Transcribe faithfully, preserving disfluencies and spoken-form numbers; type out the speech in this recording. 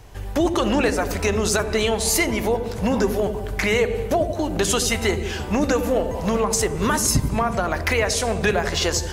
Pour que nous les Africains, nous atteignions ces niveaux, nous devons créer beaucoup de sociétés. Nous devons nous lancer massivement dans la création de la richesse.